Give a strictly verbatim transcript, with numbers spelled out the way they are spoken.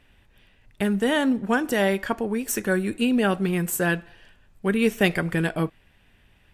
And then one day, a couple weeks ago, you emailed me and said, what do you think I'm going to open?